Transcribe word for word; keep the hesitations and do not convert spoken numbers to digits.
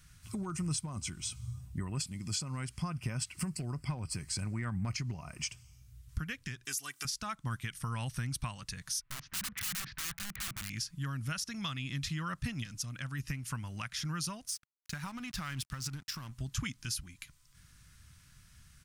A word from the sponsors. You're listening to the Sunrise Podcast from Florida Politics, and we are much obliged. PredictIt is like the stock market for all things politics. Instead of trading stock in companies, you're investing money into your opinions on everything from election results to how many times President Trump will tweet this week.